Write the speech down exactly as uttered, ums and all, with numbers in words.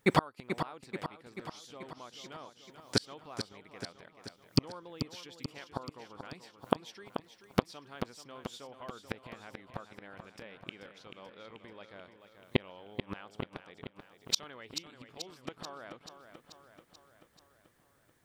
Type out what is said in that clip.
parking allowed today because there's so much snow. The snowplows need to get out there. Normally, it's just you can't park overnight on the street, but sometimes it snows so hard they can't have you parking there in the day either. So it'll be like a, you know, a little announcement that they do. So anyway, he, he pulls the car out.